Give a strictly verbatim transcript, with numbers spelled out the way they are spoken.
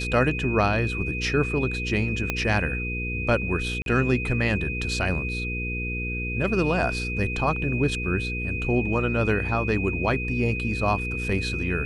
started to rise with a cheerful exchange of chatter, but were sternly commanded to silence. Nevertheless, they talked in whispers and told one another how they would wipe the Yankees off the face of the earth.